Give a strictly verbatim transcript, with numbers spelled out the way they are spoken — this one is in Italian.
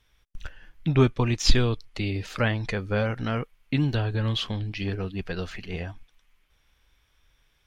Due poliziotti, Frank e Werner, indagano su un giro di pedofilia.